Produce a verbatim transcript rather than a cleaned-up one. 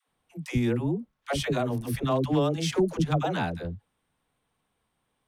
inteiro pra chegar no no final do ano e encher o cu de rabanada.